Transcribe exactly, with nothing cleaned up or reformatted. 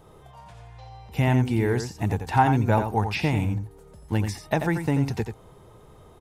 Cam gears and a timing belt or chain links everything to the